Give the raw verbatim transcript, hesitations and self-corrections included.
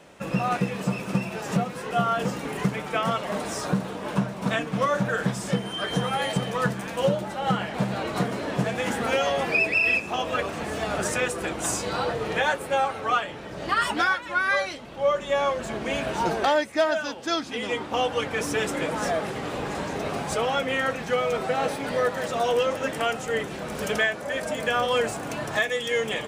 Pockets to subsidize McDonald's. And workers are trying to work full-time, and they still need public assistance. That's not right. Not, not right. forty hours a week, unconstitutional. Needing public assistance. So I'm here to join with fast food workers all over the country to demand fifteen dollars and a union.